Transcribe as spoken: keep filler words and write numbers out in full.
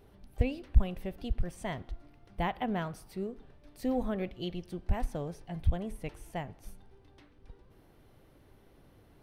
three point five zero percent. That amounts to two hundred eighty-two pesos and twenty-six cents.